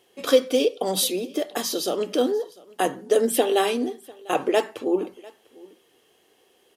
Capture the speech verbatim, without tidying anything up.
Prêté ensuite à Southampton, à Dunfermline, à Blackpool.